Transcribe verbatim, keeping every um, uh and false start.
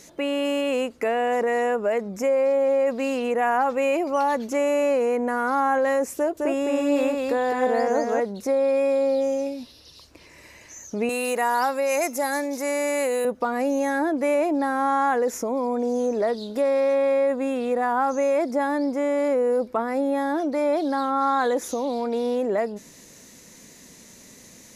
Speaker वजे वीरावे वाजे नाल स्पीकर वजे वीरावे जंज पाइयां दे नाल सोहनी लगे वीरावे जंज पाइयां दे नाल सोहनी लगे।